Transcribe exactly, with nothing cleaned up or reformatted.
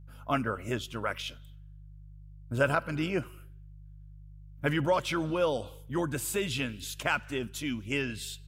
under his direction. Has that happened to you? Have you brought your will, your decisions captive to his